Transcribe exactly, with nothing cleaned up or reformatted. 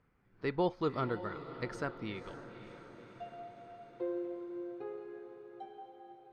They both live underground, except the eagle.